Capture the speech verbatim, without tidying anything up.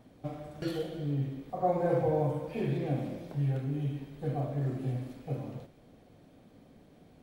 이 아까운데서 필승은 이름이 제가 배우게 해봤습니다.